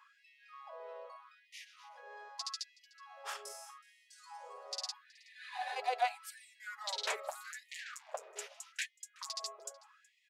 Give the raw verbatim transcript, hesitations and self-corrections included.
Hey, hey, hey.